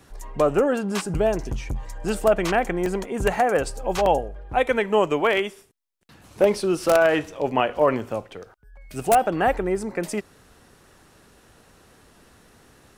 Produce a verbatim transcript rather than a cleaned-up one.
But there is a disadvantage. This flapping mechanism is the heaviest of all. I can ignore the weight thanks to the size of my ornithopter. The flapping mechanism consists